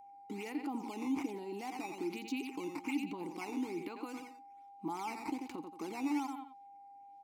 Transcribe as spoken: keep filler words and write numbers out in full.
तुवेर कंपनीन शेणयल्ल्या पॅकेजीची अर्थीक भरपाई मेळटकच मात्शें थक्क जालें हांव.